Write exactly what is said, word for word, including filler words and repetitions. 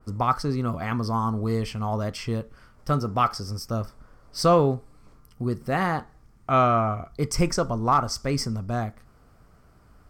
boxes, you know, Amazon, Wish, and all that shit. Tons of boxes and stuff. So with that, uh, it takes up a lot of space in the back.